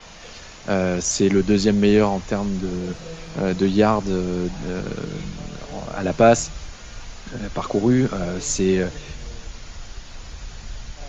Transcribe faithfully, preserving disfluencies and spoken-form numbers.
Euh, c'est le deuxième meilleur en termes de, euh, de yards euh, de, à la passe euh, parcouru. Euh, c'est